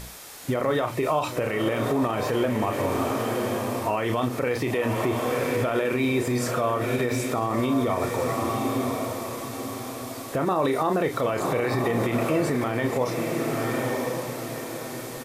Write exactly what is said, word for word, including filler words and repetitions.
ja rojahti ahterilleen punaiselle matolle. Aivan presidentti Valéry Giscard d'Estaingin jalkoihin. Tämä oli amerikkalaispresidentin ensimmäinen kosmos.